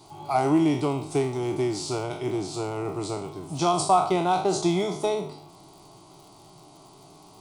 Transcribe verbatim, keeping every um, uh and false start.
I really don't think it is uh, it is uh, representative. John Sfakianakis, do you think